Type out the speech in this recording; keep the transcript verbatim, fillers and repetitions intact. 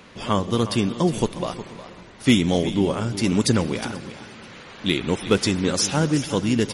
محاضرة أو خطبة في موضوعات متنوعة لنخبة من أصحاب الفضيلة